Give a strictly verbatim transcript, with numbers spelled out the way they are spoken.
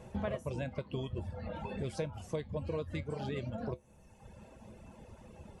representa tudo. Eu sempre fui contra o antigo regime.